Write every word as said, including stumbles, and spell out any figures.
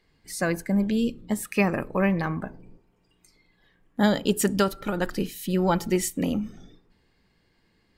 so it's going to be a scalar or a number. Uh, it's a dot product if you want this name.